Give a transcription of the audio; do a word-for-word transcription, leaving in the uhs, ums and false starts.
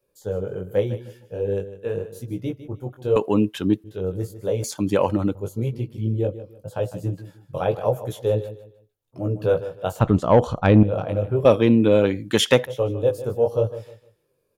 äh, Whey äh, äh, C B D-Produkte und mit äh, This Place haben sie auch noch eine Kosmetiklinie. Das heißt, sie sind breit aufgestellt. Und äh, das hat uns auch ein, eine Hörerin äh, gesteckt schon letzte Woche.